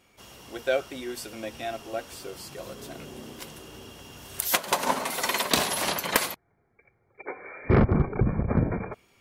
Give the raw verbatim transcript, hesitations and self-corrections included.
without the use of a mechanical exoskeleton.